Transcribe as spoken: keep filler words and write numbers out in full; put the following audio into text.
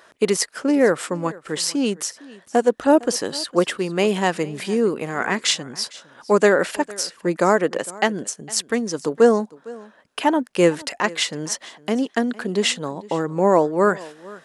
it is clear from what precedes that the purposes which we may have in view in our actions, or their effects regarded as ends and springs of the will, cannot give to actions any unconditional or moral worth,